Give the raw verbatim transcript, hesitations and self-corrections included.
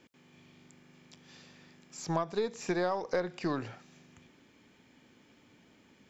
смотреть сериал эркюль